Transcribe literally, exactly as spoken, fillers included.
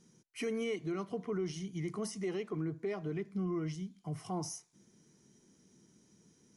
Pionnier de l'anthropologie, il est considéré comme le père de l'ethnologie en France.